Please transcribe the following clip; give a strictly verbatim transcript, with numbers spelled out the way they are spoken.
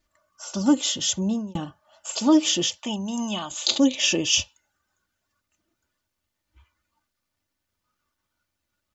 Слышишь меня? Слышишь ты меня? Слышишь?